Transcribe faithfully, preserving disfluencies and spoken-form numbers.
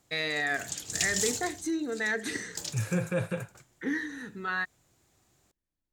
É, é bem pertinho, né? Mas